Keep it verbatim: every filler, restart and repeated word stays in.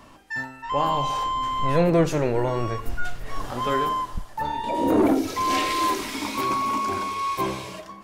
와우, 이 정도일 줄은 몰랐는데. 안 떨려?